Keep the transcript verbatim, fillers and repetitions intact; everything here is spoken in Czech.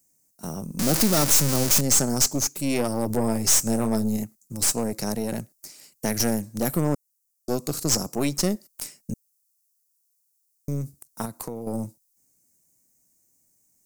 A motiváciu na učenie sa na skúšky alebo aj smerovanie vo svojej kariére. Takže ďakujem, že do tohto zapojíte. Ako